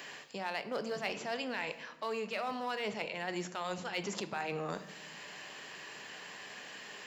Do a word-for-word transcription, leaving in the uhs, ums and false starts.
Yeah, like no, they was like selling like, oh, you get one more, then it's like another discount. So I just keep buying. Oh.